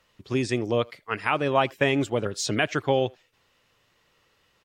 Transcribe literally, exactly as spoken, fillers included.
pleasing look on how they like things, whether it's symmetrical,